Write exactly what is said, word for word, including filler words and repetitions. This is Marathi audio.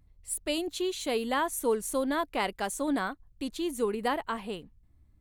स्पेनची शैला सोल्सोना कॅर्कासोना तिची जोडीदार आहे.